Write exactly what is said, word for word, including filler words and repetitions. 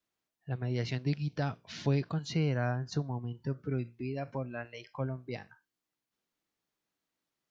La mediación de Guita fue considerada en su momento prohibida por la ley colombiana.